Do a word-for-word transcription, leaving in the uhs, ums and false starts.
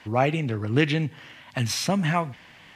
writing, their religion, and somehow